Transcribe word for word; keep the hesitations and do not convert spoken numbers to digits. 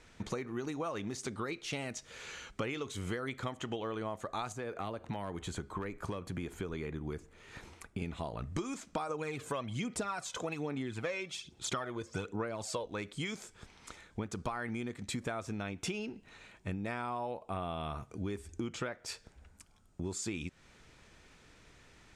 Played really well. He missed a great chance, but he looks very comfortable early on for A Z Alkmaar, which is a great club to be affiliated with in Holland. Booth, by the way, from Utah, is twenty-one years of age, started with the Real Salt Lake Youth, went to Bayern Munich in two thousand nineteen, and now uh, with Utrecht, we'll see.